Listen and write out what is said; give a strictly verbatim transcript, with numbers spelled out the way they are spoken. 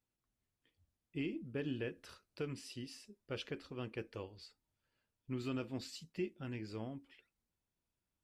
Et Belles-Lettres, tome six, page quatre-vingt-quatorze. Nous en avons cité un exemple.